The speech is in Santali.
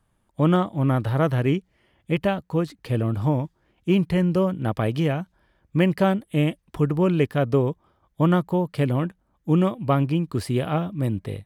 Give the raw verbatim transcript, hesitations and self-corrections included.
ᱚᱱᱟ ᱚᱱᱟ ᱫᱷᱟᱨᱟ ᱫᱷᱟᱨᱤ ᱮᱴᱟᱜ ᱠᱚᱡ ᱠᱷᱮᱞᱚᱸᱰ ᱦᱚᱸ ᱤᱧ ᱴᱷᱮᱱ ᱫᱚ ᱱᱟᱯᱟᱭ ᱜᱮᱭᱟ, ᱢᱮᱱᱠᱷᱟᱱ ᱮᱸᱜ ᱯᱷᱩᱴᱵᱚᱞ ᱞᱮᱠᱟ ᱫᱚ ᱚᱱᱟ ᱠᱚ ᱠᱷᱮᱞᱚᱸᱰ ᱩᱱᱟᱹᱜ ᱵᱟᱝᱤᱧ ᱠᱩᱥᱤᱭᱟᱜᱼᱟ ᱢᱮᱱᱛᱮ ᱾